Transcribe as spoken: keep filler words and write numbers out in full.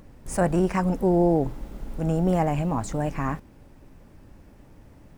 สวัสดีค่ะคุณอูวันนี้มีอะไรให้หมอช่วยคะ